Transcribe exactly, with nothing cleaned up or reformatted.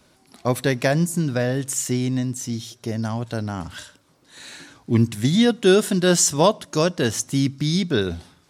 Auf der ganzen Welt sehnen sich genau danach. Und wir dürfen das Wort Gottes, die Bibel,